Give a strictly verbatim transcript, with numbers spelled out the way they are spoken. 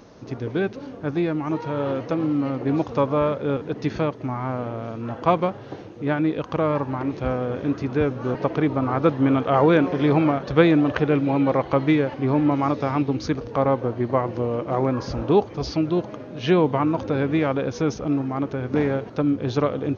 انتدابات هذه معناتها تم بمقتضى اتفاق مع النقابة، يعني إقرار معناتها انتداب تقريبا عدد من الأعوان اللي هم تبين من خلال المهمة الرقابية اللي هم معناتها عندهم صلة قرابة ببعض أعوان الصندوق. الصندوق جاوب على النقطة هذه على أساس أنه معناتها هذه تم إجراء الانتداب